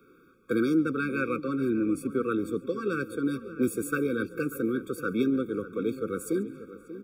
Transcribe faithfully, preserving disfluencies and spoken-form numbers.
Tremenda plaga de ratones. El municipio realizó todas las acciones necesarias al alcance nuestro, sabiendo que los colegios recién